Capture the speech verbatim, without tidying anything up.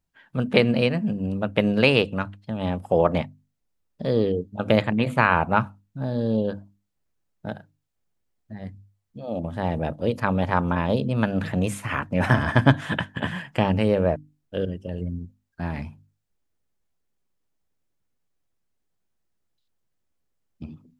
มันเป็นไอ้นั่นมันเป็นเลขเนาะใช่ไหมครับโค้ดเนี่ยเออมันเป็นคณิตศาสตร์เนาะเออเออใช่โอ้ใช่แบบเอ้ยทำไปทำมาเอ้ยนี่มันคณิตศาสตร์นี่หว่าการที่จะแบบเออจะเรียนได้